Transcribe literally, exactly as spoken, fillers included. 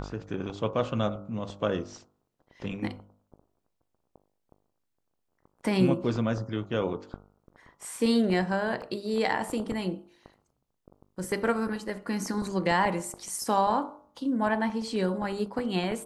Com certeza. Eu sou apaixonado pelo nosso país. Tem né? uma Tem. coisa mais incrível que a outra. Sim, aham. E assim, que nem. Você provavelmente deve conhecer uns lugares que só quem mora na região aí conhece.